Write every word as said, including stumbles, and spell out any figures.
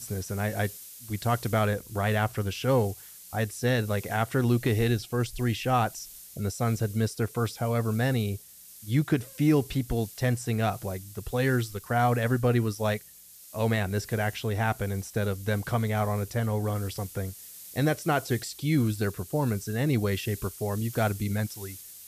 And I, I, we talked about it right after the show. I'd said, like, after Luka hit his first three shots and the Suns had missed their first however many, you could feel people tensing up. Like, the players, the crowd, everybody was like, oh man, this could actually happen, instead of them coming out on a ten oh run or something. And that's not to excuse their performance in any way, shape, or form. You've got to be mentally